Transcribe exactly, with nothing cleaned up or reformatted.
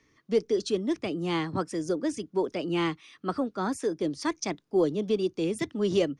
Việc tự truyền nước tại nhà hoặc sử dụng các dịch vụ tại nhà mà không có sự kiểm soát chặt của nhân viên y tế rất nguy hiểm